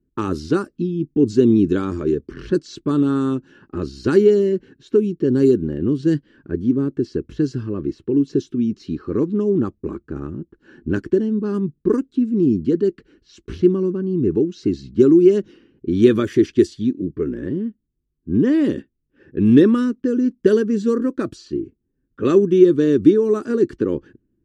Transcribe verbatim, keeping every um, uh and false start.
a za jí podzemní dráha je předspaná a za je stojíte na jedné noze a díváte se přes hlavy spolucestujících rovnou na plakát, na kterém vám protivný dědek s přimalovanými vousy sděluje: je vaše štěstí úplné? Ne, nemáte-li televizor do kapsy. Claudie V. Viola Elektro,